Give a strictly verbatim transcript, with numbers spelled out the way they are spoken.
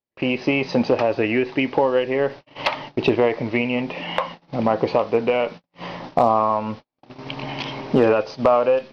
P C since it has a U S B port right here, which is very convenient. Microsoft did that. Um, yeah, that's about it.